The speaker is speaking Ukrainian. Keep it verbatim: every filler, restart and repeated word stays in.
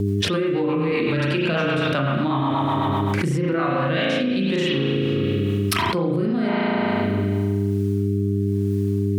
Йшли вороги, батьки кажуть, там, мама, зібрали речі і пішли. То ви маєте